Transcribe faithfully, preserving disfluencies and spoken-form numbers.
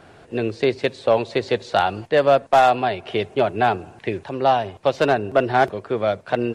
หนึ่ง สี่ สอง สี่ สามแต่ว่าป่าไม้เขตยอดน้ำถูกทำลายเพราะฉะนั้นปัญหาก็คือว่าคัน